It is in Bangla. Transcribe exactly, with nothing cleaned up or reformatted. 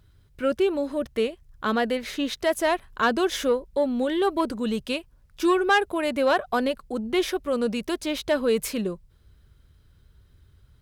প্রতি মুহূর্তে আমাদের শিষ্টাচার, আদর্শ ও মূল্যবোধগুলিকে চুরমার করে দেওয়ার অনেক উদ্দেশ্যপ্রণোদিত চেষ্টা হয়েছিল।